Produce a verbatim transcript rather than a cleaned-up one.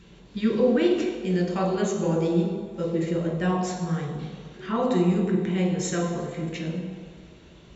You awake in a toddler's body, but with your adult mind. How do you prepare yourself for the future?